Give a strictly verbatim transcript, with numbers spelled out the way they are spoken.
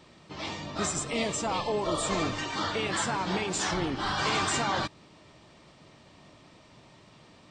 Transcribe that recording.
This is anti-auto-tune, anti-mainstream, anti-